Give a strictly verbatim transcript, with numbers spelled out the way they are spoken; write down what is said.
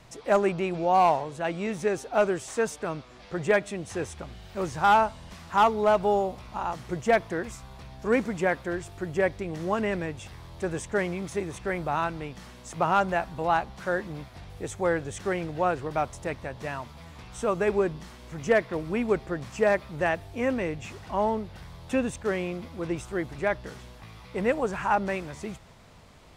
L E D walls. I use this other system, projection system. Those high, high level uh, projectors, three projectors projecting one image to the screen. You can see the screen behind me. It's behind that black curtain. It's where the screen was. We're about to take that down. So they would project, or we would project that image on to the screen with these three projectors. And it was high maintenance. These